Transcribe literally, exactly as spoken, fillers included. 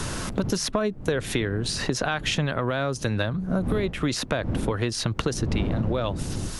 But despite their fears, his action aroused in them a great respect for his simplicity and wealth.